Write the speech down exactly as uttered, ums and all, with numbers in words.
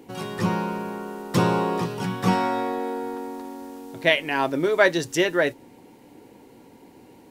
Okay, now the move I just did right